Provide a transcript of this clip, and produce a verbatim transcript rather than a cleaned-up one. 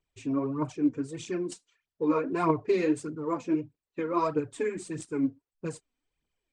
on Russian positions, although it now appears that the Russian Tirada two system has